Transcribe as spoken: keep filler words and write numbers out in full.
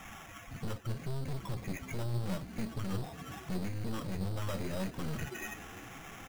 La presente consistía en artículos de vidrio en una variedad de colores.